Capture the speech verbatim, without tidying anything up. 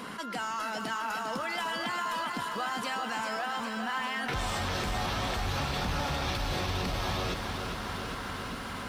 Gaga, ooh la la, what's your bad romance?